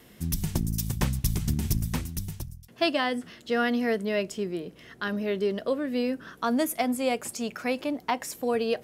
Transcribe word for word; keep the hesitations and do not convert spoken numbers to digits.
Hey guys, Joanne here with Newegg T V. I'm here to do an overview on this N Z X T Kraken X forty